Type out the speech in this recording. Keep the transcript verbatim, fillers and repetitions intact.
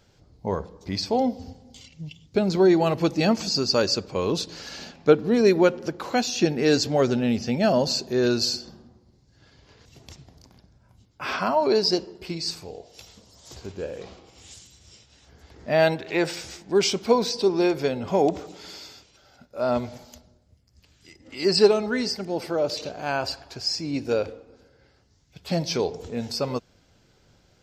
Or peaceful? Depends where you want to put the emphasis, I suppose. But really what the question is more than anything else is, how is it peaceful today? And if we're supposed to live in hope, um, is it unreasonable for us to ask to see the potential in some of